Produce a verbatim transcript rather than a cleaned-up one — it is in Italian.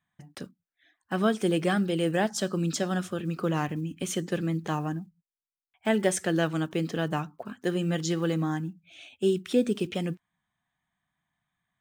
A volte le gambe e le braccia cominciavano a formicolarmi e si addormentavano. Helga scaldava una pentola d'acqua dove immergevo le mani e i piedi che piano